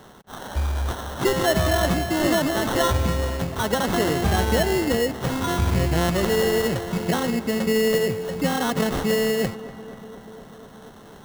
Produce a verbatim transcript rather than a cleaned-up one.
Agora